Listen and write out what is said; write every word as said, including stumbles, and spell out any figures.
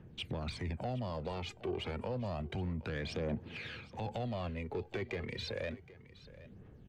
vaan siihen omaan vastuuseen, omaan tunteeseen, o- omaan niin kuin tekemiseen.